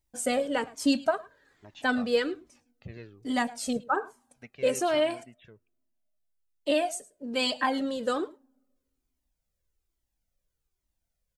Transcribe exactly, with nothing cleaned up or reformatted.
¿Conoces la chipa? La chipa. También ¿Qué es eso? la chipa. ¿De qué Eso hecho me has es, dicho? es de almidón